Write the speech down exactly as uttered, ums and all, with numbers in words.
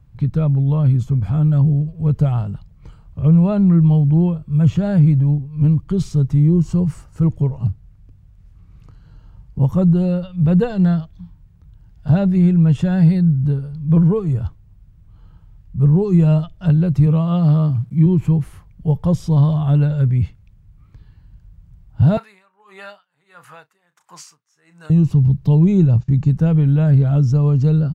كتاب الله سبحانه وتعالى. عنوان الموضوع: مشاهد من قصة يوسف في القرآن. وقد بدأنا هذه المشاهد بالرؤيا بالرؤيا التي رآها يوسف وقصها على أبيه. هذه الرؤيا هي فاتحة قصة سيدنا يوسف الطويلة في كتاب الله عز وجل،